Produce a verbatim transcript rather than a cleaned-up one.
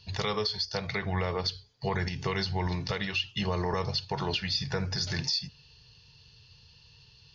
Las entradas están reguladas por editores voluntarios y valoradas por los visitantes del sitio.